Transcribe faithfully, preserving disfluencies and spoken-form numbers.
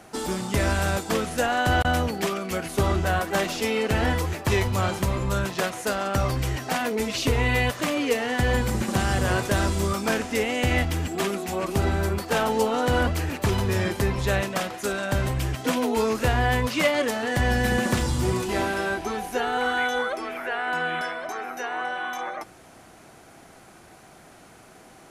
Dünya güzel, ömür soldaga shirin, tek mazmunli jasal hamisha qiyin. Har odam umrda o'z o'rnin tavib, kunletib jaynatsin tug'ilgan yerim. Dünya güzel, güzel, güzel.